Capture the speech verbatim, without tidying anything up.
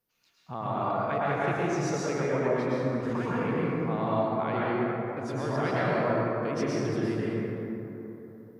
Uh, I, I think this is something I wanted to refine. Um, I, as far as I know, basically just